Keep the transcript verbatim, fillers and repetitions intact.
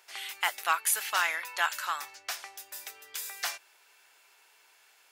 at voxifier dot com.